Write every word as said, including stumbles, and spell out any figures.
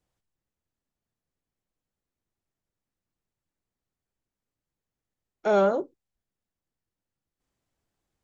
Hã?